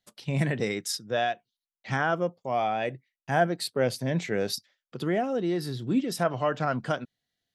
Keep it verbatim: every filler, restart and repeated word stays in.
candidates that have applied, have expressed interest. But the reality is, is we just have a hard time cutting